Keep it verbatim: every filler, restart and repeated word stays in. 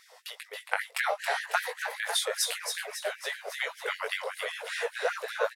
Pygmée Carica, avec la ce qui nous dit de découvrir comme découvrir l'art de la